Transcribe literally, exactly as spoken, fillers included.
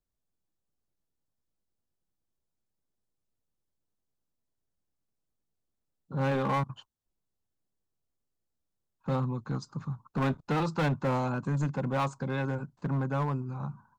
ايوه اه. فاهمك يا اسطى، فاهم. طب انت يا اسطى، انت هتنزل تربية عسكرية ده الترم ده ولا